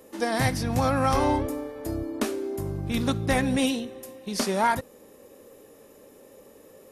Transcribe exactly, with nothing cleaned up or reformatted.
The action went wrong. He looked at me, he said, I